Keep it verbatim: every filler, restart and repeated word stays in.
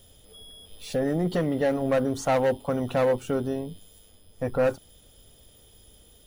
شنیدین که میگن اومدیم ثواب کنیم کباب شدیم؟ حکایت